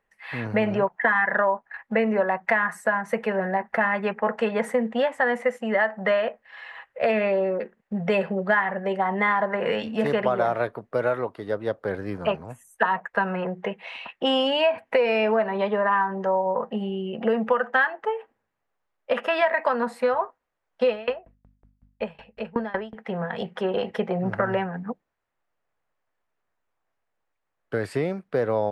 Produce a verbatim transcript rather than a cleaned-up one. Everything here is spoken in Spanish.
Ujú. Vendió carro, vendió la casa, se quedó en la calle porque ella sentía esa necesidad de, eh, de jugar, de ganar, de, ella Sí, para quería. recuperar lo que ya había perdido, ¿no? Exactamente. Y este, bueno, ella llorando. Y lo importante es que ella reconoció que es, es una víctima y que, que tiene un Ujú. problema, ¿no? Pues sí, pero